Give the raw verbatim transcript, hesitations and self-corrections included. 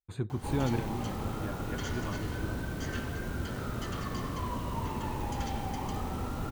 Prosecuzione della linea ferroviaria.